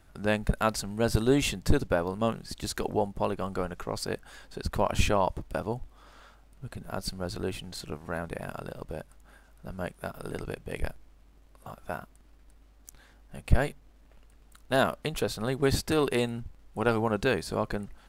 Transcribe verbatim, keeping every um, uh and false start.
then can add some resolution to the bevel. At the moment it's just got one polygon going across it, so it's quite a sharp bevel. We can add some resolution, sort of round it out a little bit, and then make that a little bit bigger, like that. Okay. Now, interestingly, we're still in whatever we want to do, so I can